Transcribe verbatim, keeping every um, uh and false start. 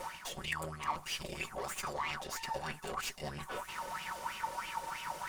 You know now he was the largest one.